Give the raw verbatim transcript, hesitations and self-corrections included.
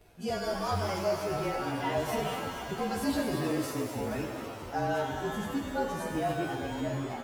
Yeah, no, Mama, I love you again. Uh, so the conversation is very straightforward. Uh, it is difficult to see the average.